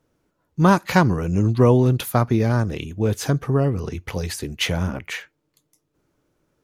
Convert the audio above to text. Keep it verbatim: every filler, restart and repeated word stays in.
Mark Cameron and Roland Fabiani were temporarily placed in charge.